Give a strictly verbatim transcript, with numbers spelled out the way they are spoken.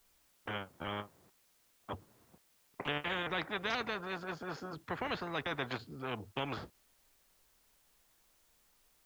Uh, uh, and like that, that, that, it's, it's, it's performances like that that just uh, bums